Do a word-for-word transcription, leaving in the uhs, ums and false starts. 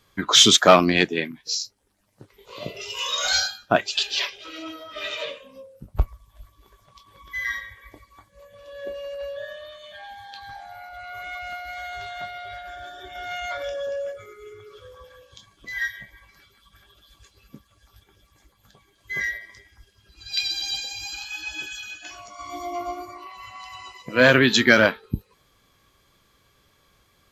Uykusuz kalmaya değmez. Haydi gidelim. Ver bir cigara.